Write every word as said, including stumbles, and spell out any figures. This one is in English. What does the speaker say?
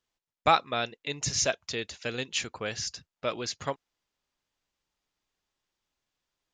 Batman intercepted Ventriloquist, but was promptly